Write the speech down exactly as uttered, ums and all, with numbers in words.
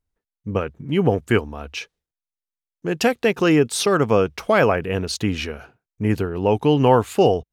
but you won't feel much. Technically, it's sort of a twilight anesthesia, neither local nor full,